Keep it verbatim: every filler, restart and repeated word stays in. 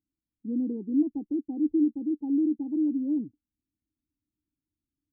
என்னுடைய விண்ணப்பத்தை பரிசீலிப்பதில் கல்லூரி தவறியது ஏன்?